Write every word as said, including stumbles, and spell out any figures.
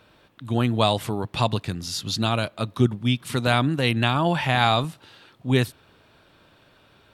going well for Republicans. This was not a, a good week for them. They now have, with